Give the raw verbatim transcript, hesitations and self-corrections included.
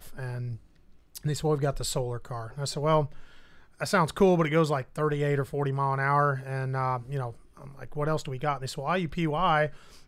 And they said, well, we've got the solar car. And I said, well, that sounds cool, but it goes like thirty-eight or forty mile an hour. And, uh, you know, I'm like, what else do we got? And they said, well, I U P U I